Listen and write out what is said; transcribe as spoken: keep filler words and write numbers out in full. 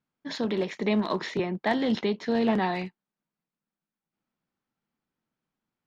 Sobre el extremo occidental del techo de la nave.